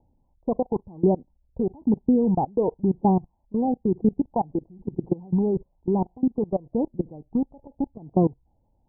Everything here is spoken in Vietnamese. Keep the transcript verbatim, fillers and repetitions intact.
Theo các cuộc thảo luận, thử thách mục tiêu mà Ấn Độ đưa ra ngay từ khi tiếp quản Vị trí Chủ tịch G hai mươi là tăng cường đoàn kết để giải quyết các thách thức toàn cầu.